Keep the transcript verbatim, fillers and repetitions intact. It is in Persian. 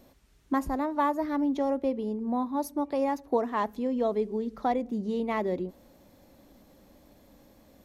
مثلا وضع همین جا رو ببین، ماهاست ما غیر از پرحرفی و یاوه‌گویی کار دیگه‌ای نداریم.